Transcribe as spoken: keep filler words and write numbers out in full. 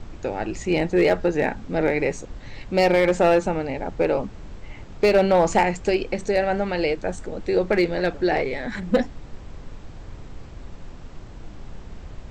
al siguiente día pues ya me regreso. Me he regresado de esa manera, pero pero no, o sea, estoy estoy armando maletas, como te digo, para irme a la playa.